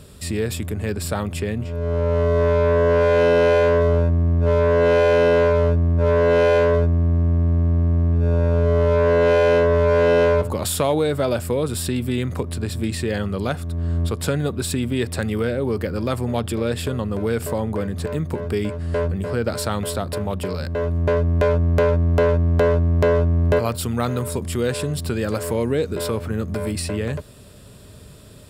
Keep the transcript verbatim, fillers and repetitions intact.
See here, so you can hear the sound change. I've got a Sawwave L F O as a C V input to this V C A on the left, so turning up the C V attenuator will get the level modulation on the waveform going into input B, and you'll hear that sound start to modulate. I'll add some random fluctuations to the L F O rate that's opening up the V C A.